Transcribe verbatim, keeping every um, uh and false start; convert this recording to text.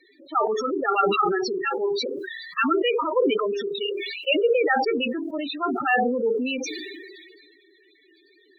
অবসর দেওয়ার ভাবনা চিন্তা করছে। এমনটাই খবর নিগম সূত্রে। এদিকে রাজ্যে বিদ্যুৎ পরিষেবা ভয়াবহ রূপ নিয়েছে।